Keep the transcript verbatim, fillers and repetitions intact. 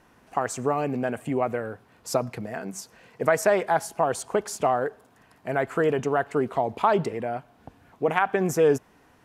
parse run, and then a few other subcommands. If I say sparse quick start, and I create a directory called PyData, what happens is